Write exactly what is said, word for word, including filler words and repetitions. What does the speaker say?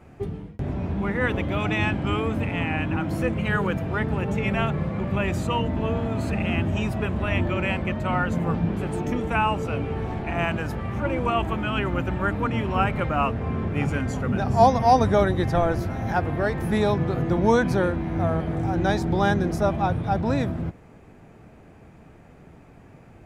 We're here at the Godin booth, and I'm sitting here with Rick Latina, who plays soul blues, and he's been playing Godin guitars for since two thousand and is pretty well familiar with them. Rick, what do you like about these instruments? Now, all, all the Godin guitars have a great feel. The, the woods are, are a nice blend and stuff. I, I believe